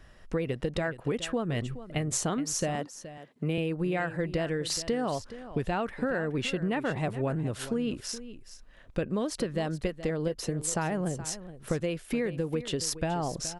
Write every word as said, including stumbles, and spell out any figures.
braided the dark witch woman, and some said, Nay, we are her debtors still. Without her we should never have won the fleece. But most of them bit their lips in silence, for they feared the witch's spells.